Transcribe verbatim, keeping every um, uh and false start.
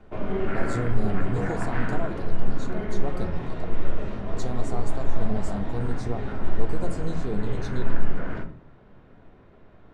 ラジオネームみほさんからいただきました。千葉県の方。内山さん、スタッフの皆さん、こんにちは。ろくがつにじゅうににちに